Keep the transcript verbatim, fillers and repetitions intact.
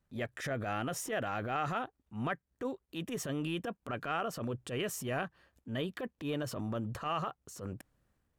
यक्षगानस्य रागाः मट्टु इति सङ्गीतप्रकारसमुच्चयस्य नैकट्येन सम्बद्धाः सन्ति।